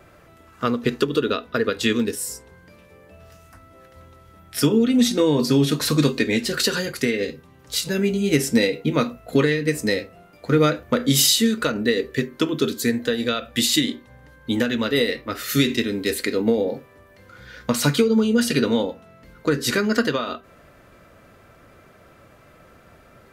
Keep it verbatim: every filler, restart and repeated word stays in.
あの、ペットボトルがあれば十分です。ゾウリムシの増殖速度ってめちゃくちゃ速くて、ちなみにですね、今これですね、これはまあいっしゅうかんでペットボトル全体がびっしりになるまでまあ増えてるんですけども、まあ、先ほども言いましたけども、これ時間が経てば、